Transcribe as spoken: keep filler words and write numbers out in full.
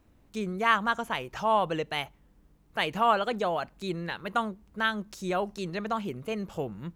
กินยากมากก็ใส่ท่อไปเลยไปใส่ท่อแล้วก็หยอดกินอ่ะไม่ต้องนั่งเคี้ยวกินจะไม่ต้องเห็นเส้นผม